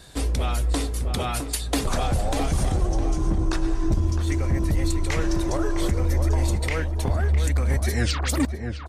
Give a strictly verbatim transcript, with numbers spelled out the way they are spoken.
Box, box, box, box. She gon' enter and she twerk, twerk. She gon' enter and she twerk, twerk. She gon' enter and she twerk.